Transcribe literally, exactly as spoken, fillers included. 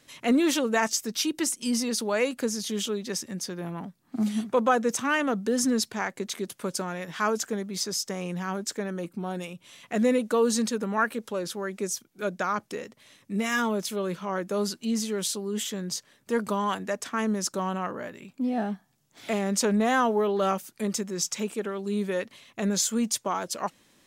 And usually that's the cheapest, easiest way because it's usually just incidental. Mm-hmm. But by the time a business package gets put on it, how it's going to be sustained, how it's going to make money, and then it goes into the marketplace where it gets adopted, now it's really hard. Those easier solutions, they're gone. That time is gone already. Yeah. And so now we're left into this take it or leave it, and the sweet spots are